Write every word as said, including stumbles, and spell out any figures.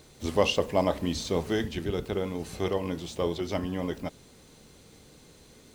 zwłaszcza w planach miejscowych, gdzie wiele terenów rolnych zostało zamienionych na